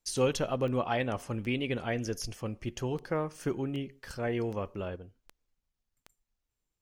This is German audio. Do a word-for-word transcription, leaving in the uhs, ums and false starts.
Es sollte aber nur einer von wenigen Einsätzen von Pițurcă für Uni Craiova bleiben.